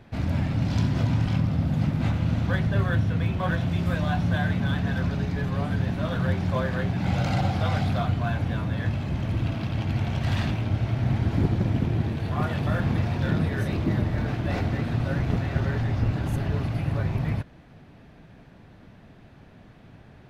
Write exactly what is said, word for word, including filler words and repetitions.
Raced over at Sabine Motor Speedway last Saturday night, had a really good run in his other race car. He raced in the summer stock class down there. Ryan Burke mentioned earlier, eight years ago today, takes the thirtieth anniversary season of the Speedway. He